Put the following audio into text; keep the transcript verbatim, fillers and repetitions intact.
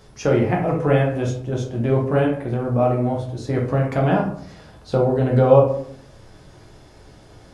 show you how to print, just, just to do a print, because everybody wants to see a print come out. So we're going to go up